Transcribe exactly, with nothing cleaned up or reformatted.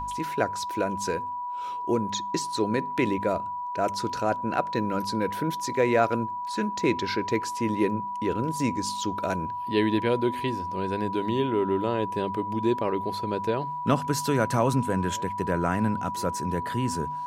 die Flachspflanze und ist somit billiger. Dazu traten ab den neunzehnhundertfünfziger Jahren synthetische Textilien ihren Siegeszug an. Noch bis zur Jahrtausendwende steckte der Leinenabsatz in der Krise.